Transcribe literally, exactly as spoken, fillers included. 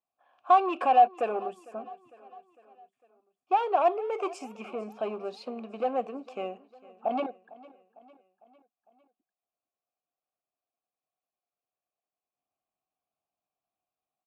Hangi karakter olursun? Yani anime de çizgi film sayılır. Şimdi bilemedim ki. Anim